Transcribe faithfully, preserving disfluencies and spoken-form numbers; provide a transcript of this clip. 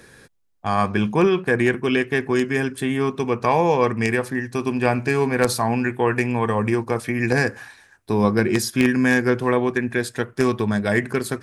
हाँ बिल्कुल, करियर को लेके कोई भी हेल्प चाहिए हो तो बताओ। और मेरा फील्ड तो तुम जानते हो, मेरा साउंड रिकॉर्डिंग और ऑडियो का फील्ड है। तो अगर इस फील्ड में अगर थोड़ा बहुत इंटरेस्ट रखते हो तो मैं गाइड कर सकता